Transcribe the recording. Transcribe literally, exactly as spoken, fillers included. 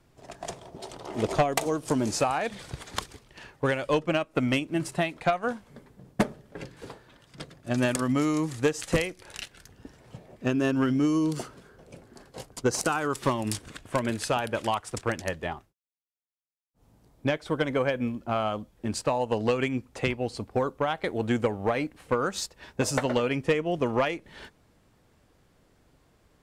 the cardboard from inside. We're going to open up the maintenance tank cover and then remove this tape and then remove the styrofoam from inside that locks the print head down. Next, we're going to go ahead and uh, install the loading table support bracket. We'll do the right first. This is the loading table. The right